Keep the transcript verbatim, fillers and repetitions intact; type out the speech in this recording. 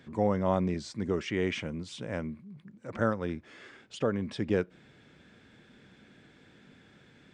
going on these negotiations and apparently starting to get